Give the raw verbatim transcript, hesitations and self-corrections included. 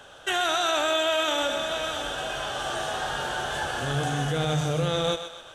قهران